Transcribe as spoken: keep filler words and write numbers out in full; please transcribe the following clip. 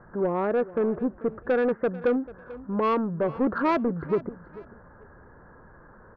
द्वारसन्धिचित्करणशब्दं मां बहुधा बिभ्यति।